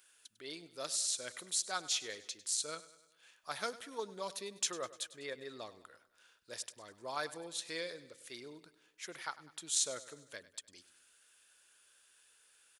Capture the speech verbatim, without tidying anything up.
Being thus circumstantiated, sir, I hope you will not interrupt me any longer, lest my rivals here in the field should happen to circumvent me.